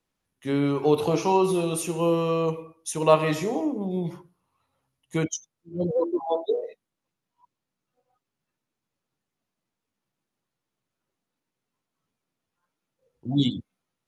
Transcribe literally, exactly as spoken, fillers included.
Que autre chose euh, sur, euh, sur la région ou que tu pourrais me demander? Oui,